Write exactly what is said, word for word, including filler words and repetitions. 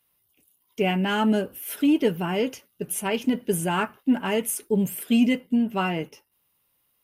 Der Name Friedewald bezeichnet besagten als umfriedeten Wald.